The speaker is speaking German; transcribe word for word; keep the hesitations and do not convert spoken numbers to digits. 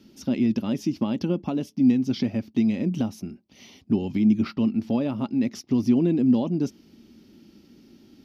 Israel dreißig weitere palästinensische Häftlinge entlassen. Nur wenige Stunden vorher hatten Explosionen im Norden des